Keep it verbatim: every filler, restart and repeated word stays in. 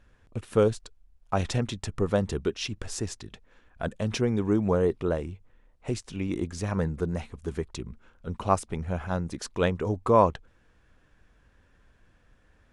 At first I attempted to prevent her, but she persisted, and entering the room where it lay, hastily examined the neck of the victim, and clasping her hands, exclaimed, "O God!"